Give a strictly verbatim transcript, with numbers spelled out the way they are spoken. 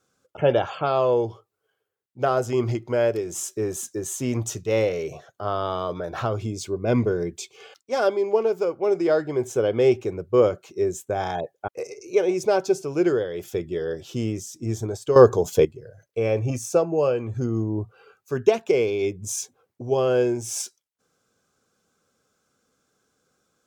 kind of how Nazim Hikmet is is is seen today, um, and how he's remembered. Yeah, I mean, one of the one of the arguments that I make in the book is that uh, you know he's not just a literary figure; he's he's an historical figure, and he's someone who, for decades, was